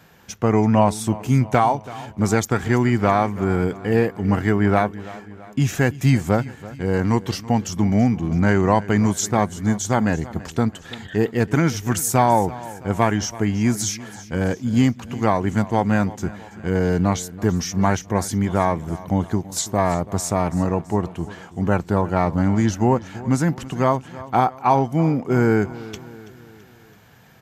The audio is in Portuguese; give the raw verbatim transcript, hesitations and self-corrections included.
para o nosso quintal, mas esta realidade é uma realidade efetiva eh, noutros pontos do mundo, na Europa e nos Estados Unidos da América. Portanto, é, é transversal a vários países eh, e em Portugal, eventualmente, eh, nós temos mais proximidade com aquilo que se está a passar no aeroporto Humberto Delgado em Lisboa, mas em Portugal há algum... Eh,